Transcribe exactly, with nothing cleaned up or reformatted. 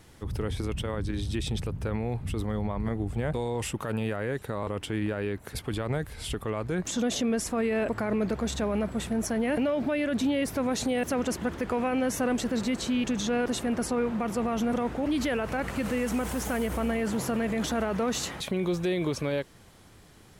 która się zaczęła gdzieś dziesięć lat temu przez moją mamę głównie, to szukanie jajek, a raczej jajek niespodzianek z czekolady. Przynosimy swoje pokarmy do kościoła na poświęcenie. No w mojej rodzinie jest to właśnie cały czas praktykowane. Staram się też dzieci uczyć, że te święta są bardzo ważne w roku. Niedziela, tak? Kiedy jest zmartwychwstanie Pana Jezusa, największa radość. Śmigus dyngus, no jak